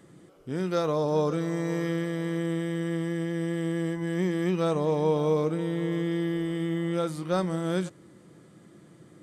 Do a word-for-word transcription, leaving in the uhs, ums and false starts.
بی قراری بی قراری از غمش